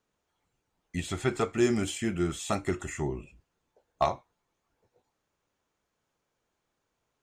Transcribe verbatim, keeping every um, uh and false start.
Il se fait appeler monsieur de Saint-quelque-chose. Ah ?